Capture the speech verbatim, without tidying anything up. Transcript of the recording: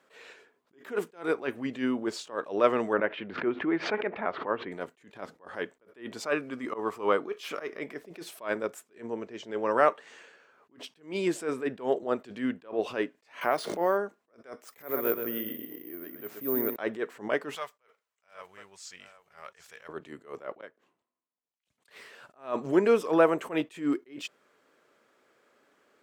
They could have done it like we do with Start eleven, where it actually just goes to a second taskbar, so you can have two taskbar height. But they decided to do the overflow way, which I, I think is fine. That's the implementation they want to route, which to me says they don't want to do double height taskbar. That's kind of the, the, the, the feeling that I get from Microsoft. Uh, we will see uh, if they ever do go that way. Um, Windows eleven twenty-two H